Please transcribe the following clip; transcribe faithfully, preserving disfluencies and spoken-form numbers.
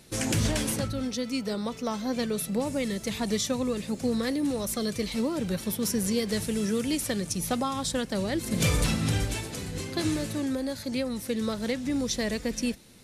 جلسة جديدة مطلع هذا الأسبوع بين اتحاد الشغل والحكومة لمواصلة الحوار بخصوص الزيادة في الأجور لسنة سبعة عشر والفين. قمة المناخ اليوم في المغرب بمشاركة